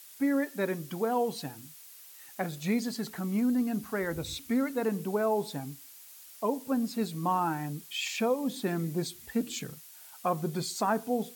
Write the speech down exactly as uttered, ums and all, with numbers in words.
Spirit that indwells him, as Jesus is communing in prayer, the Spirit that indwells him opens his mind, shows him this picture of the disciples